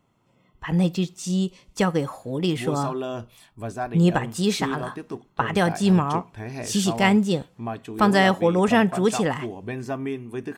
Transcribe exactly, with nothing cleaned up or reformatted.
把那只鸡交给狐狸说，你把鸡杀了，拔掉鸡毛，洗洗干净，放在火炉上煮起来。